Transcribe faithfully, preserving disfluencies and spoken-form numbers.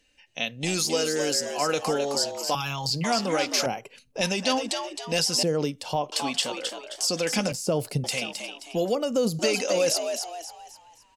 and newsletters and articles and files, and you're on the right track. And they don't necessarily talk to each other, so they're kind of self-contained. Well, one of those big O S